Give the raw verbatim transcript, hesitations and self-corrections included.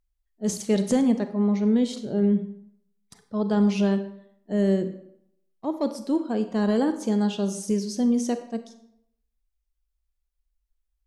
stwierdzenie, taką może myśl podam, że owoc ducha i ta relacja nasza z Jezusem jest jak taki